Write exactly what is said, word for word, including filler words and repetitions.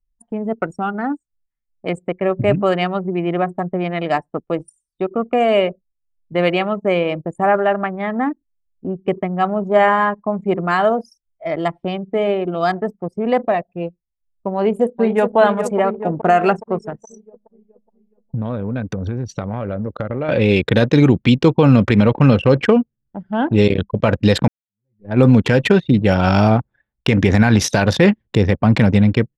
quince personas, este, creo que Ujú. podríamos dividir bastante bien el gasto. Pues, yo creo que deberíamos de empezar a hablar mañana y que tengamos ya confirmados, eh, la gente lo antes posible para que, como dices tú y yo, podamos ir a comprar las cosas. No, de una. Entonces estamos hablando, Carla, eh, créate el grupito con lo primero con los ocho, Ajá. eh, compar les com a los muchachos y ya que empiecen a alistarse, que sepan que no tienen que